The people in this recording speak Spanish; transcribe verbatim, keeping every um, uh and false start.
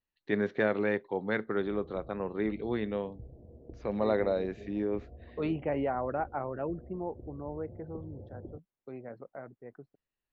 tienes que darle de comer, pero ellos lo tratan horrible. Uy, no, son Sí, sí. malagradecidos. Oiga, y ahora, ahora último, uno ve que esos muchachos, oiga, eso, ahorita que usted